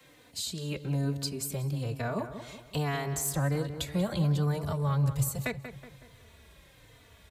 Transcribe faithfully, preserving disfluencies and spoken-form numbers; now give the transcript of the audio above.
She moved to San Diego and started trail angeling along the Pacific